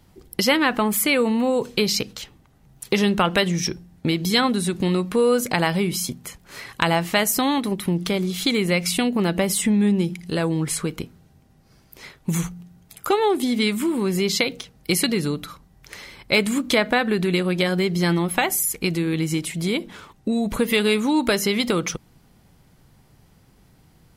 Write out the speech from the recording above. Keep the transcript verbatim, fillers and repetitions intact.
J'aime à penser au mot « échec ». Et je ne parle pas du jeu, mais bien de ce qu'on oppose à la réussite, à la façon dont on qualifie les actions qu'on n'a pas su mener là où on le souhaitait. Vous, comment vivez-vous vos échecs et ceux des autres ? Êtes-vous capable de les regarder bien en face et de les étudier, ou préférez-vous passer vite à autre chose ?